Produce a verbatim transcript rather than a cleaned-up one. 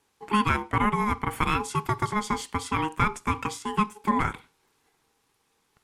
Obriran per ordre de preferència totes les especialitats del que siga titular.